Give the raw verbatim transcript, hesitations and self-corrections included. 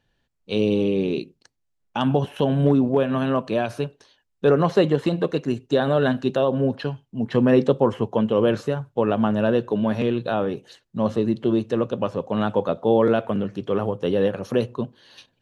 Eh, Ambos son muy buenos en lo que hacen, pero no sé, yo siento que Cristiano le han quitado mucho, mucho mérito por sus controversias, por la manera de cómo es él. A ver, no sé si tuviste lo que pasó con la Coca-Cola cuando él quitó las botellas de refresco.